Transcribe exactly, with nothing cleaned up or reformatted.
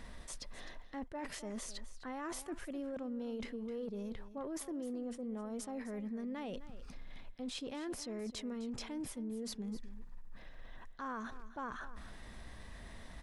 At breakfast, I asked the pretty little maid who waited what was the meaning of the noise I heard in the night, and she answered to my intense amusement, "Ah, bah!